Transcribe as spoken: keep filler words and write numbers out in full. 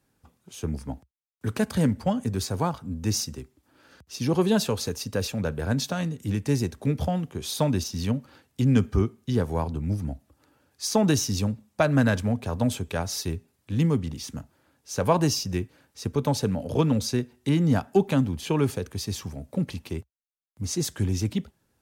ce mouvement. Le quatrième point est de savoir décider. Si je reviens sur cette citation d'Albert Einstein, il est aisé de comprendre que sans décision, il ne peut y avoir de mouvement. Sans décision, pas de management, car dans ce cas, c'est l'immobilisme. Savoir décider, c'est potentiellement renoncer, et il n'y a aucun doute sur le fait que c'est souvent compliqué, mais c'est ce que les équipes